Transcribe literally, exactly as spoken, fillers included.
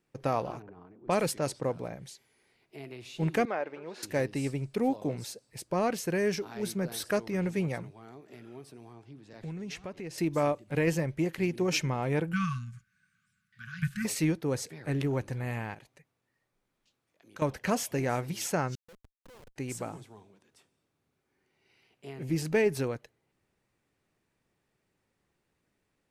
tālāk. Parastās problēmas. Un kamēr viņi uzskaitīja viņa trūkumus, es pāris reižu uzmetu skatienu viņam. Un viņš patiesībā reizēm piekrītoši māja ar galvu. Bet es jutos ļoti neērti. Kaut kas tajā visā nekārtībā. Visbeidzot,